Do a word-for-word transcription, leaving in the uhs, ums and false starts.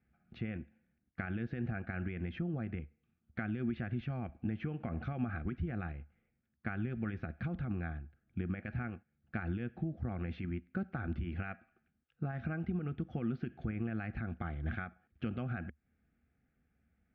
เช่นการเลือกเส้นทางการเรียนในช่วงวัยเด็กการเลือกวิชาที่ชอบในช่วงก่อนเข้ามหาวิทยาลัยการเลือกบริษัทเข้าทำงานหรือแม้กระทั่งการเลือกคู่ครองในชีวิตก็ตามทีครับหลายครั้งที่มนุษย์ทุกคนรู้สึกเคว้งและไร้ทางไปนะครับจนต้องหัน